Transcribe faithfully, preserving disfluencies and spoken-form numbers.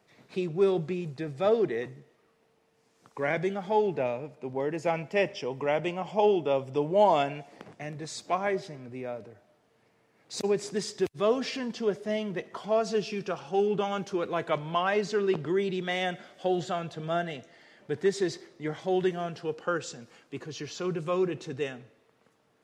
he will be devoted, grabbing a hold of, the word is antecho, grabbing a hold of the one and despising the other. So it's this devotion to a thing that causes you to hold on to it like a miserly, greedy man holds on to money. But this is, you're holding on to a person because you're so devoted to them